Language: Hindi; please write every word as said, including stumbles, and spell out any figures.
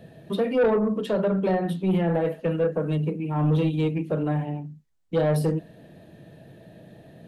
सोचा कि और भी कुछ अदर प्लान्स भी हैं लाइफ के अंदर करने के भी, हाँ मुझे ये भी करना है या ऐसे भी